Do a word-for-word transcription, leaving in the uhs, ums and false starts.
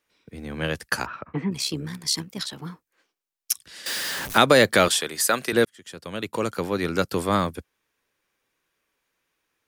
והיא אומרת ככה. איזה נשימה, נשמתי עכשיו, וואו. אבא יקר שלי, שמתי לב, כשאתה אומר לי כל הכבוד ילדה טובה,